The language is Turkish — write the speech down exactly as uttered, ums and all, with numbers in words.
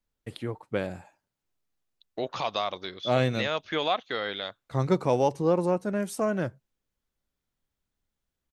Ek yok be. O kadar diyorsun. Aynen. Ne yapıyorlar ki öyle? Kanka kahvaltılar zaten efsane.